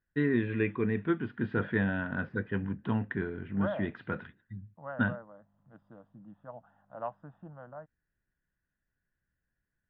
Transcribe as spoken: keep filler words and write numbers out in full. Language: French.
Et je les connais peu parce que ça fait un un sacré bout de temps que je me suis Ouais, expatrié. ouais, Ouais. ouais, ouais, mais c'est assez différent. Alors ce film-là